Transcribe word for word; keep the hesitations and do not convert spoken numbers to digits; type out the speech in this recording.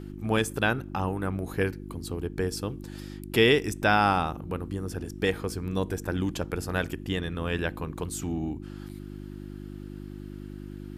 muestran a una mujer con sobrepeso que está, bueno, viéndose al espejo, se nota esta lucha personal que tiene, ¿no? Ella con, con su...